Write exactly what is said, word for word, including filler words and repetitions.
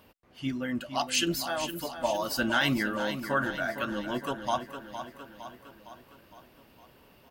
He learned option-style football as a nine-year-old quarterback on the local Poplar.